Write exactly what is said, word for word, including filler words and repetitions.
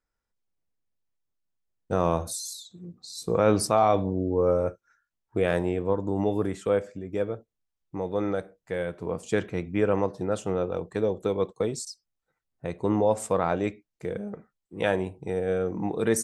اه س- سؤال صعب و... ويعني برضو مغري شوية في الإجابة. موضوع إنك آه، تبقى في شركة كبيرة مالتي ناشونال أو كده وتقبض كويس، هيكون موفر عليك آه، يعني